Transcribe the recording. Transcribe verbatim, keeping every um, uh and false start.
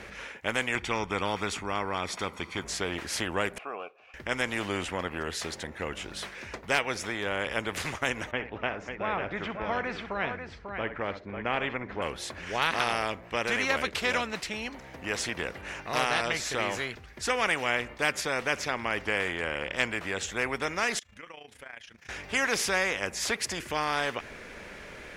And then you're told that all this rah-rah stuff the kids say, see right through it, and then you lose one of your assistant coaches. That was the uh, end of my night last night. Wow, did you part as friends? Like Croston, not even close. Wow. Uh, but did anyway, he have a kid yeah. on the team? Yes, he did. Oh, that uh, makes so, it easy. So anyway, that's uh, that's how my day uh, ended yesterday with a nice, good old-fashioned. Here to say at sixty-five...